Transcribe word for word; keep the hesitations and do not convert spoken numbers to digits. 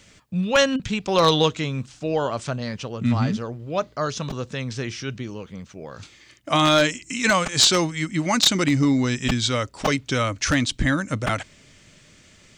When people are looking for a financial advisor, mm-hmm. what are some of the things they should be looking for? Uh, you know, so you, you want somebody who is uh, quite uh, transparent about